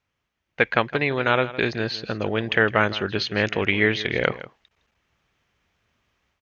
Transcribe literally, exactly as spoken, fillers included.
The company went out of business and the wind turbines were dismantled years ago.